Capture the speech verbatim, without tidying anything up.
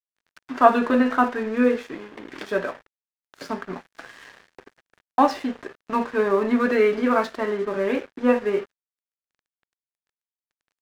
enfin de connaître un peu mieux, et j'adore, tout simplement. Ensuite, donc euh, au niveau des livres achetés à la librairie, il y avait